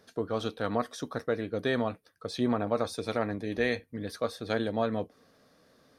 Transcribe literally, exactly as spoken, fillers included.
Facebooki asutaja Mark Zuckerbergiga teemal, kas viimane varastas ära nende idee, millest kasvas välja maailma